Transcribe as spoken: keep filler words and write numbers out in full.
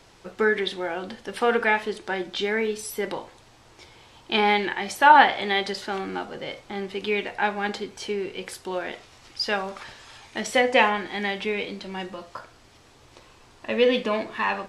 Birders World. The photograph is by Jerry Sibyl. And I saw it and I just fell in love with it and figured I wanted to explore it. So I sat down and I drew it into my book. I really don't have a